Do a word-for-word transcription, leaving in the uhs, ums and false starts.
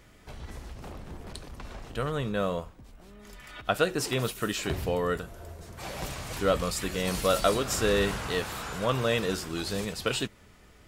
I don't really know. I feel like this game was pretty straightforward throughout most of the game, but I would say if one lane is losing, especially